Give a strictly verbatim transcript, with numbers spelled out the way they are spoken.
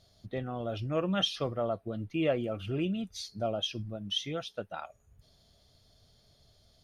Contenen les normes sobre la quantia i els límits de la subvenció estatal.